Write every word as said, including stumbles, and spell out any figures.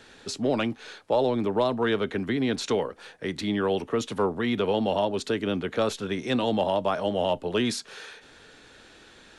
This morning, following the robbery of a convenience store, eighteen-year-old Christopher Reed of Omaha was taken into custody in Omaha by Omaha police.